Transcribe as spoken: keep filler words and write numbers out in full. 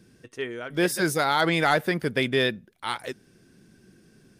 too. I'm this is, I mean, I think that they did. I,